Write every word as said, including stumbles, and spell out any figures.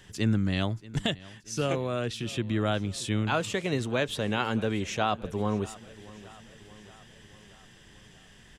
It's in the mail. In the mail. so uh, should should be arriving soon. I was checking his website, not on W Shop, but the one with